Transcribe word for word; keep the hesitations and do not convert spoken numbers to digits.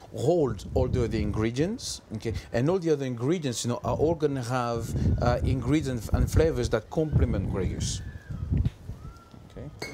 hold all the other ingredients, okay, and all the other ingredients, you know, are all going to have uh, ingredients and flavors that complement Grey Goose.